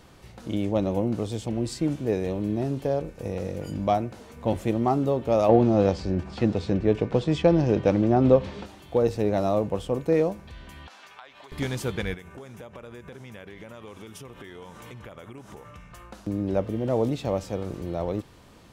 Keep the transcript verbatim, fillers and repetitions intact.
Y bueno, con un proceso muy simple de un enter eh, van confirmando cada una de las ciento sesenta y ocho posiciones, determinando cuál es el ganador por sorteo. Hay cuestiones a tener en cuenta para determinar el ganador del sorteo en cada grupo. La primera bolilla va a ser la bolilla